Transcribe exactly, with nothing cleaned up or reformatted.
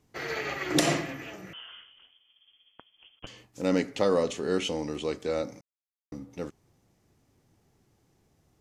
And I make tie rods for air cylinders like that. Never